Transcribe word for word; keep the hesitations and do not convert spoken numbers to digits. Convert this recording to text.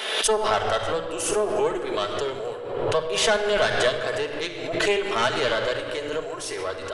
जो भारतातलो दुसरो व्हड विमानतळ म्हूण तो ईशान्य राज्यां खातीर एक मुखेल म्हाल येरादारी केंद्र म्हूण सेवा दिता.